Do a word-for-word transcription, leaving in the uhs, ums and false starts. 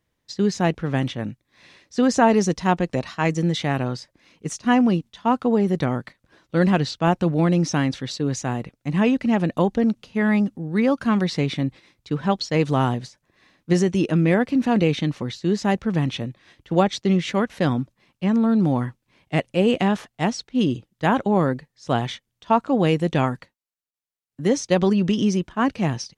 Suicide prevention. Suicide is a topic that hides in the shadows. It's time we talk away the dark, learn how to spot the warning signs for suicide, and how you can have an open, caring, real conversation to help save lives. Visit the American Foundation for Suicide Prevention to watch the new short film and learn more at afsp.org slash talkawaythedark. This W B E Z podcast